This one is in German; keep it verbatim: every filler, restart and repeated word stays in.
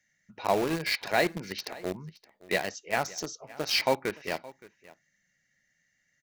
Paul streiten sich darum, wer als erstes auf das Schaukelpferd